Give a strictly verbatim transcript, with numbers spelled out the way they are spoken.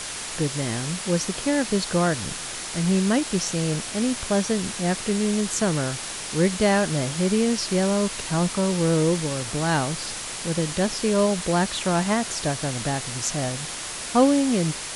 Goodman was the care of his garden, and he might be seen any pleasant afternoon in summer, rigged out in a hideous yellow calico robe or blouse, with a dusty old black straw hat stuck on the back of his head, hoeing in